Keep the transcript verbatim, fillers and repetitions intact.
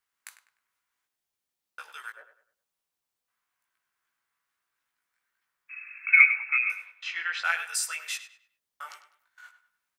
Shooter side of the slingshot.